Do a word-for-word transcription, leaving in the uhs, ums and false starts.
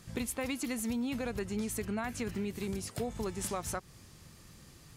Представители Звенигорода Денис Игнатьев, Дмитрий Миськов, Владислав Соколов.